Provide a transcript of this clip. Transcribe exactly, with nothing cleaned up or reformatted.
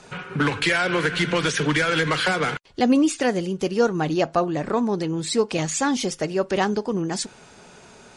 bloquear los equipos de seguridad de la embajada. La ministra del Interior, María Paula Romo, denunció que Assange estaría operando con una